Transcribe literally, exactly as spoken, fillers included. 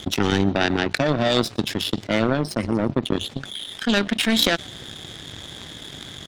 Joined by my co-host, Patricia Taylor. Say hello, Patricia. Hello, Patricia.